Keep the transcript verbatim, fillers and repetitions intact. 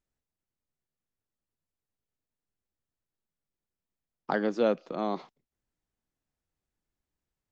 حجزات اه.